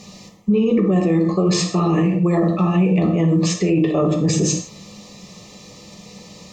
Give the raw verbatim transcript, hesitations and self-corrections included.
Need weather close by where I am in state of Missus